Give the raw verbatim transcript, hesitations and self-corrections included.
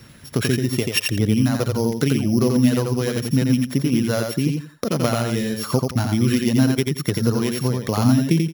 stošesťdesiatštyri navrhol tri úrovne rozvoja vesmírnych civilizácií. Prvá je schopná využiť energetické zdroje svojej planéty,